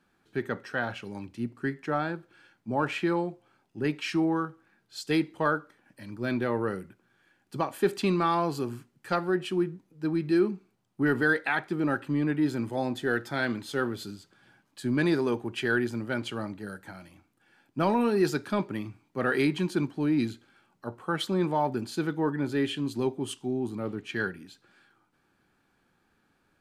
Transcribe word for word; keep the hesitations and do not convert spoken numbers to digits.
pick up trash along Deep Creek Drive, Marsh Hill, Lakeshore, State Park, and Glendale Road. It's about fifteen miles of coverage we, that we do. We are very active in our communities and volunteer our time and services to many of the local charities and events around Garrett County. Not only as a company, but our agents and employees are personally involved in civic organizations, local schools, and other charities.